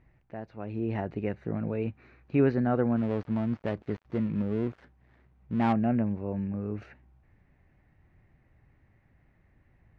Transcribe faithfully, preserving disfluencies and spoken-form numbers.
That's why he had to get thrown away. He was another one of those ones that just didn't move. Now none of them move.